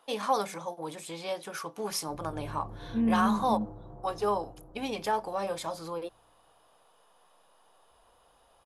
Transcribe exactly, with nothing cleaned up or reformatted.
内耗的时候，我就直接就说不行，我不能内耗。然后嗯，我就因为你知道国外有小组作业。